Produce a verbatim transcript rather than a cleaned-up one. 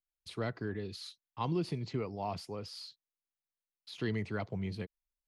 this record is I'm listening to it lossless, streaming through Apple Music.